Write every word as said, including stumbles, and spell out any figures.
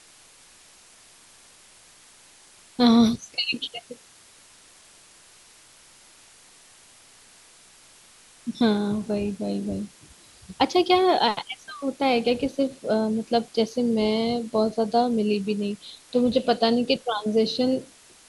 हाँ सही कह- हाँ वही वही वही। अच्छा क्या अ, ऐसा होता है क्या कि सिर्फ अ, मतलब जैसे मैं बहुत ज्यादा मिली भी नहीं, तो मुझे पता नहीं कि ट्रांजेक्शन